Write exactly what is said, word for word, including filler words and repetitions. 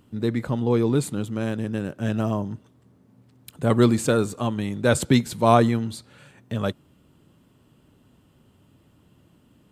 they become loyal listeners, man. And, and, and um, that really says, I mean, that speaks volumes. And like,